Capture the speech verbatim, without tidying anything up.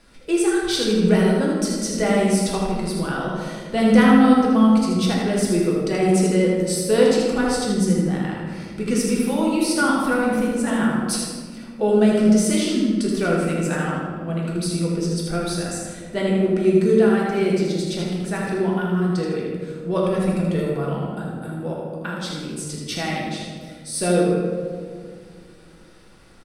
is actually relevant to today's topic as well, then download the marketing checklist. We've updated it. There's thirty questions in there, because before you start throwing things out or make a decision to throw things out when it comes to your business process, then it will be a good idea to just check exactly what am I doing, what do I think I'm doing well, and, and what actually needs to change. So